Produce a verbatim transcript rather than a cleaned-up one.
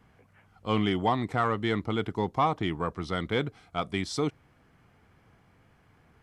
Only one Caribbean political party represented at the social